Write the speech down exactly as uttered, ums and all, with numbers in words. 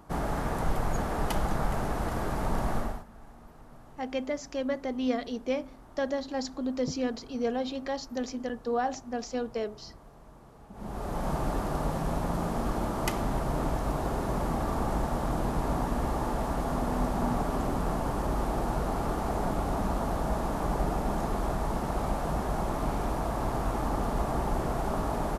Aquest esquema tenia i té totes les connotacions ideològiques dels intel·lectuals del seu temps.